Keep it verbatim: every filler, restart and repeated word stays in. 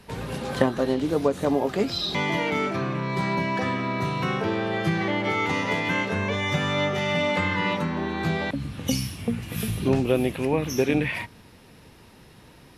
Contohnya juga buat kamu, oke? Okay? Belum berani keluar, biarin deh.